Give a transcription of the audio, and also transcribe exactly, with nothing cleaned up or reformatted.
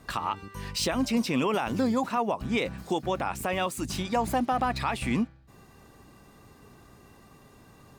卡。详情请浏览乐悠卡网页或拨打三一四七一三八八查询。